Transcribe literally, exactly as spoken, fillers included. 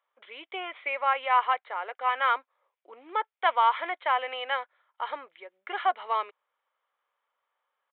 Retail सेवायाः चालकानाम् उन्मत्तवाहनचालनेन अहं व्यग्रः भवामि।